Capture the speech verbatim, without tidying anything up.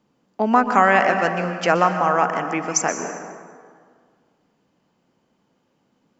Omar Khayyam Avenue, Jalan Merak and Riverside Road.